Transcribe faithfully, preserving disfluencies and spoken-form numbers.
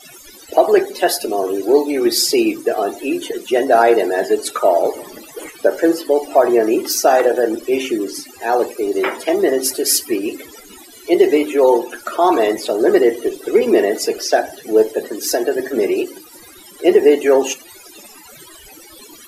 Public testimony will be received on each agenda item as it's called. The principal party on each side of an issue is allocated ten minutes to speak. Individual comments are limited to three minutes except with the consent of the committee. Individuals